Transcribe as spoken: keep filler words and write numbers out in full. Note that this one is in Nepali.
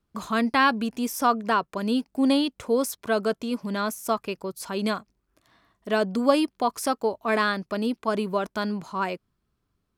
घन्टा बितिसक्दा पनि कुनै ठोस प्रगति हुन सकेको छैन र दुवै पक्षको अडान पनि परिवर्तन भए।